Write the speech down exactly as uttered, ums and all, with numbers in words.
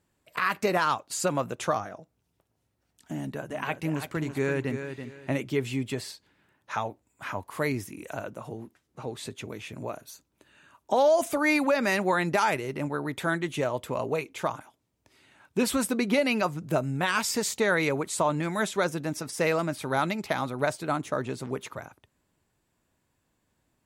acted out some of the trial. And uh, the yeah, acting the was acting pretty was good, pretty good and, and, and it gives you just how how crazy uh, the whole the whole situation was. All three women were indicted and were returned to jail to await trial. This was the beginning of the mass hysteria which saw numerous residents of Salem and surrounding towns arrested on charges of witchcraft.